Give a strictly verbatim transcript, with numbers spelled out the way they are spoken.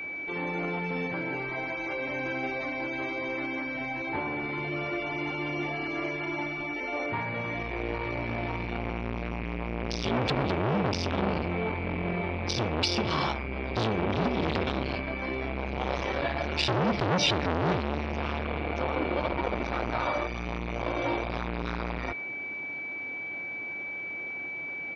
心中有梦想，脚下有力量，平等起来。中国共产党。